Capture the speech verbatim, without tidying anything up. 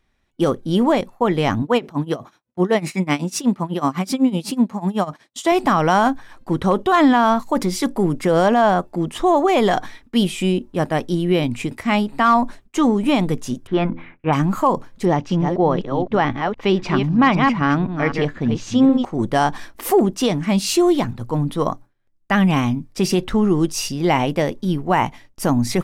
有一位或两位朋友，不论是男性朋友还是女性朋友，摔倒了，骨头断了，或者是骨折了，骨错位了，必须要到医院去开刀，住院个几天，然后就要经过一段非常漫长而且很辛苦的复健和休养的工作。当然，这些突如其来的意外总是